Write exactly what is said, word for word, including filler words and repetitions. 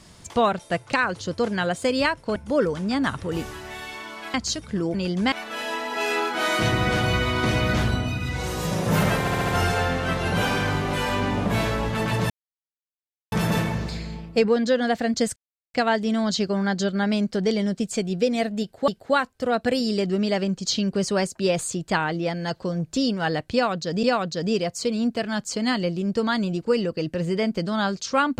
Sport calcio, torna alla Serie A con Bologna-Napoli. Match clou il me- E buongiorno da Francesca Valdinoci con un aggiornamento delle notizie di venerdì quattro aprile duemilaventicinque su S B S Italian. Continua la pioggia di pioggia di reazioni internazionali all'indomani di quello che il presidente Donald Trump